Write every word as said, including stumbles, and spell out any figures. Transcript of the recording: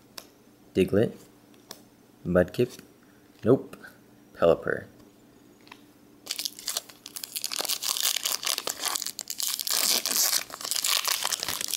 Diglett, Mudkip, nope, Pelipper.